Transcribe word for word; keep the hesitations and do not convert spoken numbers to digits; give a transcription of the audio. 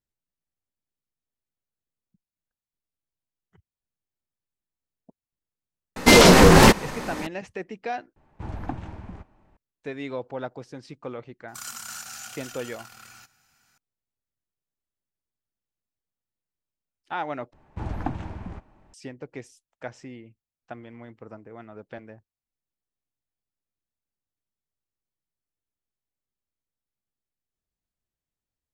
Es que también la estética, te digo, por la cuestión psicológica, siento yo. Ah, bueno, siento que es casi también muy importante. Bueno, depende.